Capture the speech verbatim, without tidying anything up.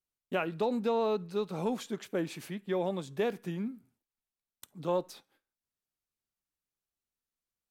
Ja, dan dat, dat hoofdstuk specifiek, Johannes dertien, dat